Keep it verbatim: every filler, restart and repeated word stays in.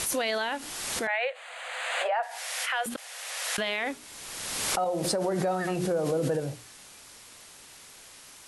Venezuela, right? Yep. How's the there? Oh, so we're going through a little bit of